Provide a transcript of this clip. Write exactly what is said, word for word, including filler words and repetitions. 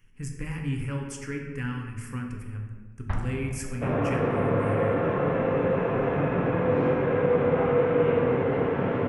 his batte held straight down in front of him, the blade swinging gently in the air.